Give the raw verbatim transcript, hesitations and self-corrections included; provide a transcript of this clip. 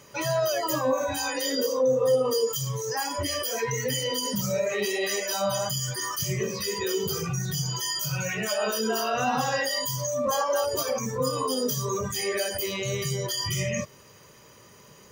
बालापनको